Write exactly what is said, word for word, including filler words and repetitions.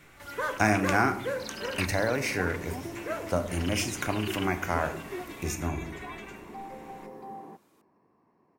I am not entirely sure if the emissions coming from my car is normal.